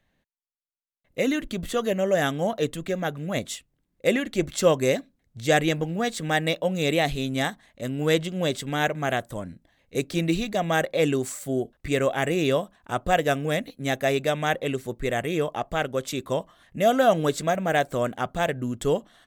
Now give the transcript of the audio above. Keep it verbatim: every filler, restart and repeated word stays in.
Eliud Kipchoge noloyo ang'o e tuke mag ng'wech? Eliud Kipchoge, jariemb ng'wech mane ong'ere ahinya e ng'wej ng'wech mar marathon e kind higa mar elufu piero ariyo apar gang'wen nyaka higa mar elufu piero ariyo apar gochiko, ne oloyo ng'wech mar marathon apar duto